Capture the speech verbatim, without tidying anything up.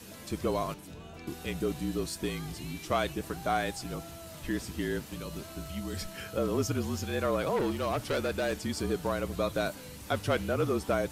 to go out and go do those things, and you try different diets. You know, curious to hear if you know the, the viewers, uh, the listeners listening in are like, oh, you know, I've tried that diet too. So hit Brian up about that. I've tried none of those diets